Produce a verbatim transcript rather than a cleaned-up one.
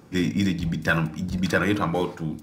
ile ile jibitano jibitano yetu ambao tu